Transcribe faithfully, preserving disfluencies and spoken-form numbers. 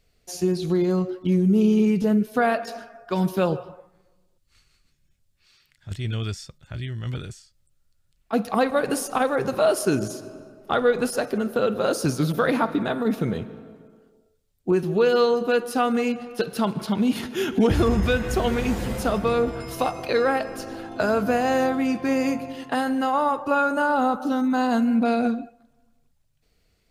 This is real, you needn't fret. Go on, Phil. How do you know this? How do you remember this? I, I wrote this. I wrote the verses. I wrote the second and third verses. It was a very happy memory for me. With Wilbur, Tommy, Tom, Tommy, Wilbur, Tommy, Tubbo, Fuckerette, a very big and not blown up Lamambo.